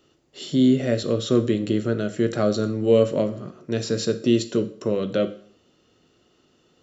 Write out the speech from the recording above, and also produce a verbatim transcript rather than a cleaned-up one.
he has also been given a few thousand worth of necessities to the